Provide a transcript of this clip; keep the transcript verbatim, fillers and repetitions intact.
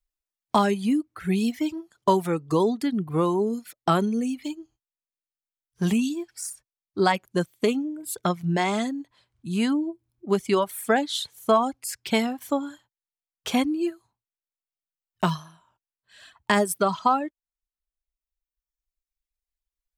Are you grieving over Golden Grove unleaving? Leaves, like the things of man, you with your fresh thoughts care for? Can you? Ah, as the heart